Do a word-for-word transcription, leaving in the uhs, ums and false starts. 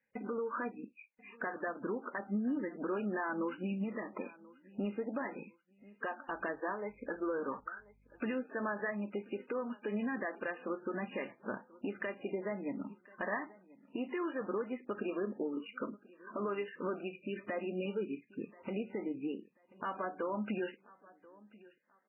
было уходить, когда вдруг отменилась бронь на нужные мне даты. Не судьба ли? Как оказалось, злой рок. Плюс самозанятости в том, что не надо отпрашиваться у начальства, искать себе замену. Раз — и ты уже бродишь по кривым улочкам, ловишь в объектив старинные вывески, лица людей, а потом пьешь